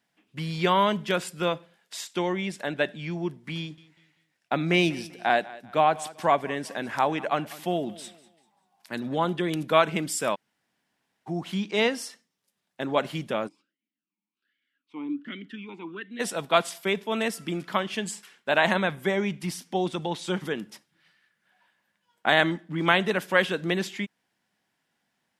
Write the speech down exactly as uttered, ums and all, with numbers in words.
beyond just the stories, and that you would be amazed at God's providence and how it unfolds, and wonder in God himself, who he is and what he does. So I'm coming to you as a witness of God's faithfulness, being conscious that I am a very disposable servant. I am reminded afresh that ministry